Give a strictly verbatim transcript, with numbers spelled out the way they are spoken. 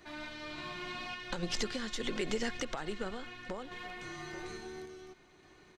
আমি কি তোকে আঁচলে বেঁধে রাখতে পারি বাবা? বল।